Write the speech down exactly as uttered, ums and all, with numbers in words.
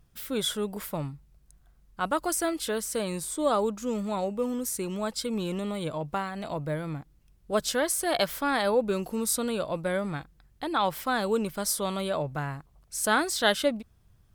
firi soro gu fam. Abakɔsɛm kyerɛ sɛ nsuo a woduru ho a wobɛhunu sɛ mu akyɛ mmienu no yɛ ɔbaa ne ɔbarima. Wɔkyerɛ sɛ ɛfa a ɛwɔ benkum so no yɛ ɔbarima, ɛna ɔfa a ɛwɔ nifa so no yɛ ɔbaa. Saa nsrahwɛ bi